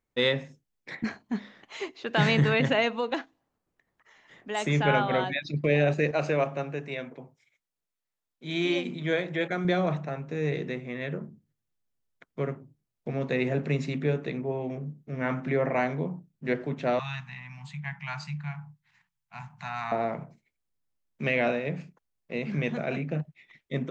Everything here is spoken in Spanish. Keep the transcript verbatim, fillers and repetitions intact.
Es, Yo también tuve esa época. Black sí, pero creo que Sabbath. eso fue hace, hace bastante tiempo. Y Sí, yo he, yo he cambiado bastante de, de género. Por, como te dije al principio, tengo un, un amplio rango. Yo he escuchado desde música clásica hasta Megadeth, eh, Metallica.